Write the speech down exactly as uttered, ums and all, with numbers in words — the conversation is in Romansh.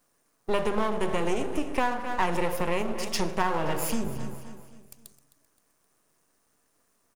La damonda dall'etica ha il referent tschentau alla fin.